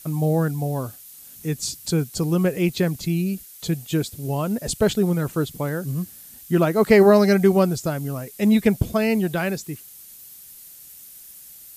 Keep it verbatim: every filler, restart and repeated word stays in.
more and more. It's to, to limit H M T to just one, especially when they're a first player. Mm-hmm. You're like, okay, we're only going to do one this time. You're like, and you can plan your dynasty.